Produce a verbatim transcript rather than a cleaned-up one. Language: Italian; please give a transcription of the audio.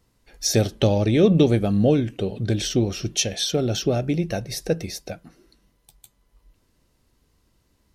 Sertorio doveva molto del suo successo alla sua abilità di statista.